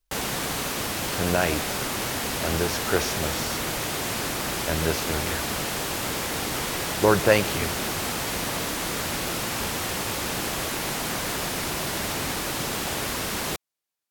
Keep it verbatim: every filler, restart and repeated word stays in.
tonight and this Christmas and this New Year. Lord, thank you.